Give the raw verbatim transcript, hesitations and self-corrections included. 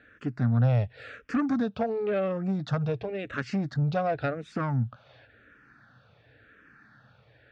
있기 때문에 트럼프 대통령이 전 대통령이 다시 등장할 가능성